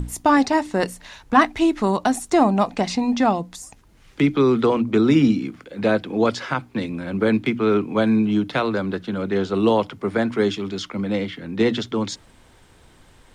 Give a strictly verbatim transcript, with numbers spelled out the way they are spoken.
Despite efforts, black people are still not getting jobs. People don't believe that what's happening, and when people, when you tell them that, you know, there's a law to prevent racial discrimination, they just don't.